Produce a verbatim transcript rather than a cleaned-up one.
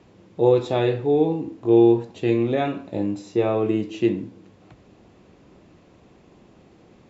Oh Chai Hoo Goh Cheng Liang and Siow Lee Chin